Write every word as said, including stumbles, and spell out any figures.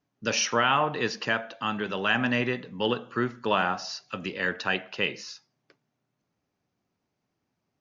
The shroud is kept under the laminated, bulletproof glass of the airtight case.